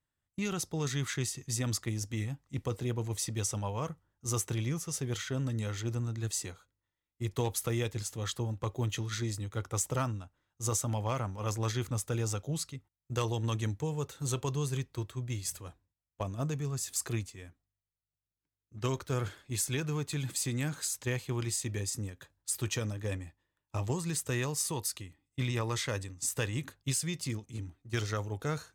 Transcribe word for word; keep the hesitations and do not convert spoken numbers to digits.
и, расположившись в земской избе и потребовав себе самовар, застрелился совершенно неожиданно для всех. И то обстоятельство, что он покончил с жизнью как-то странно, за самоваром, разложив на столе закуски, дало многим повод заподозрить тут убийство. Понадобилось вскрытие. Доктор и следователь в сенях стряхивали с себя снег, стуча ногами, а возле стоял Соцкий, Илья Лошадин, старик, и светил им, держа в руках